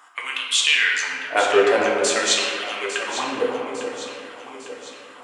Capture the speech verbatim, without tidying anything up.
I went upstairs and after attending the service with the window.